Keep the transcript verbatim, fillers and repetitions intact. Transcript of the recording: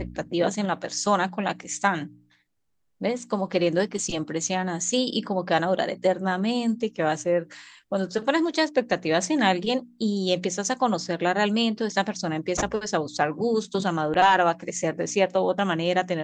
expectativas en la persona con la que están. ¿Ves? Como queriendo de que siempre sean así y como que van a durar eternamente, que va a ser, cuando tú pones muchas expectativas en alguien y empiezas a conocerla realmente, esta persona empieza pues a buscar gustos, a madurar o a crecer de cierta u otra manera, a tener